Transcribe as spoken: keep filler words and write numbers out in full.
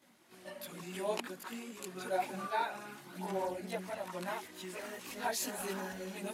turiyo turakumva ngo njya mbona hashize